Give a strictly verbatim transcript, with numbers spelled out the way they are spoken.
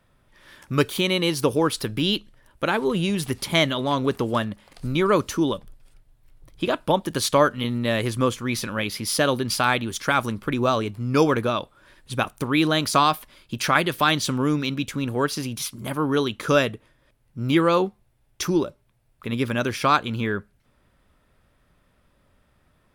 McKinnon is the horse to beat, but I will use the ten along with the one, Nero Tulip. He got bumped at the start in uh, his most recent race. He settled inside. He was traveling pretty well. He had nowhere to go. He was about three lengths off. He tried to find some room in between horses. He just never really could. Nero Tulip. Going to give another shot in here.